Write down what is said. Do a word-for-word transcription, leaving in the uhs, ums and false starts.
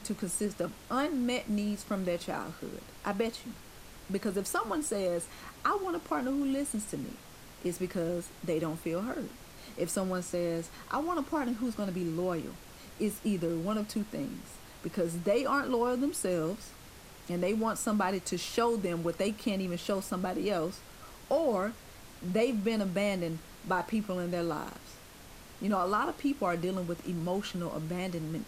to consist of unmet needs from their childhood. I bet you. Because if someone says, I want a partner who listens to me, it's because they don't feel heard. If someone says, I want a partner who's going to be loyal, it's either one of two things. Because they aren't loyal themselves and they want somebody to show them what they can't even show somebody else, or they've been abandoned by people in their lives. You know, a lot of people are dealing with emotional abandonment